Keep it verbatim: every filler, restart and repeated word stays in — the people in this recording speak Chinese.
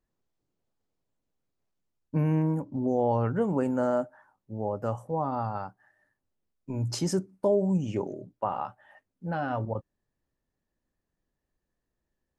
嗯，我认为呢，我的话，嗯，其实都有吧。那我